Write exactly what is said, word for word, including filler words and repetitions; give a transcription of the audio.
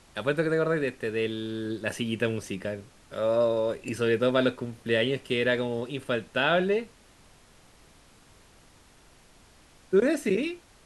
Apuesto que te acordás de este, de la sillita musical. Oh, y sobre todo para los cumpleaños que era como infaltable. ¿Tú decís?